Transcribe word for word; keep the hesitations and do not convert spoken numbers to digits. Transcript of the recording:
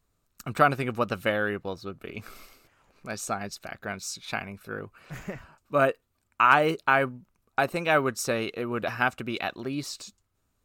I'm trying to think of what the variables would be. My science background's shining through. But I I I think I would say it would have to be at least